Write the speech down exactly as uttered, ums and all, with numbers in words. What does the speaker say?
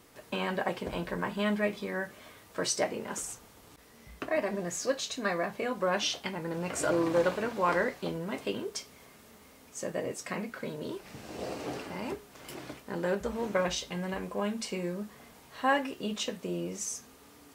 and I can anchor my hand right here for steadiness. Alright, I'm going to switch to my Raphael brush and I'm going to mix a little bit of water in my paint so that it's kind of creamy. Okay, I load the whole brush and then I'm going to hug each of these